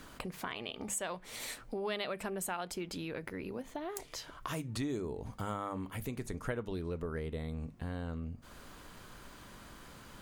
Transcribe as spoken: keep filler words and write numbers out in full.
confining. So when it would come to solitude, do you agree with that? I do. Um, I think it's incredibly liberating. Um,